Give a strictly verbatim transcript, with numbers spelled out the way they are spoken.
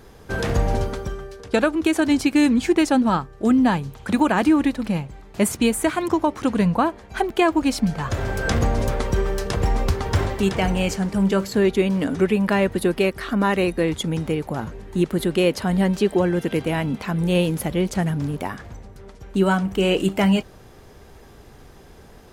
여러분께서는 지금 휴대전화, 온라인, 그리고 라디오를 통해 에스비에스 한국어 프로그램과 함께하고 계십니다. 이 땅의 전통적 소유주인 루링가의 부족의 카마렉을 주민들과 이 부족의 전현직 원로들에 대한 답례의 인사를 전합니다. 이와 함께 이 땅의